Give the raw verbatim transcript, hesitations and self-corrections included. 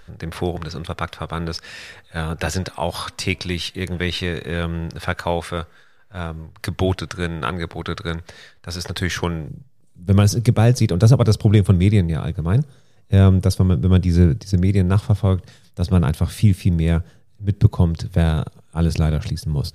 dem Forum des Unverpackt-Verbandes. Äh, da sind auch täglich irgendwelche ähm, Verkaufe, ähm, Gebote drin, Angebote drin. Das ist natürlich schon, wenn man es geballt sieht, und das ist aber das Problem von Medien ja allgemein, ähm, dass man, wenn man diese, diese Medien nachverfolgt, dass man einfach viel, viel mehr mitbekommt, wer alles leider schließen muss.